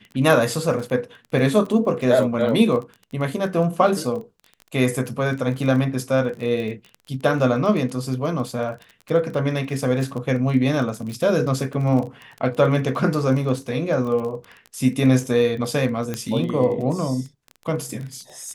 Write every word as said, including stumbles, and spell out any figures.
Y nada, eso se respeta. Pero eso tú porque eres un Claro, buen claro. amigo. Imagínate un Ujú. falso que este, te puede tranquilamente estar eh, quitando a la novia. Entonces, bueno, o sea, creo que también hay que saber escoger muy bien a las amistades. No sé cómo actualmente cuántos amigos tengas o si tienes, eh, no sé, más de cinco o uno. Pues ¿Cuántos tienes?